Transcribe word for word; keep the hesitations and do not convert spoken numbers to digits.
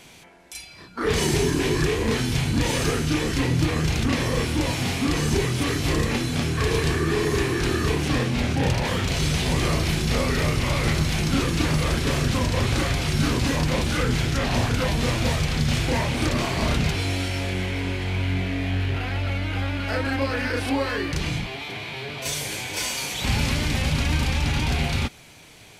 Everybody this way!